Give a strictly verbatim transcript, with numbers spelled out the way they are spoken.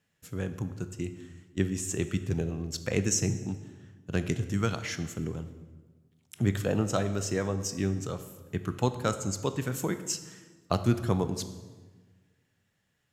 f w punkt a t. Ihr wisst eh, bitte nicht an uns beide senden, weil dann geht ja die Überraschung verloren. Wir freuen uns auch immer sehr, wenn ihr uns auf Apple Podcasts und Spotify folgt. Auch dort kann man uns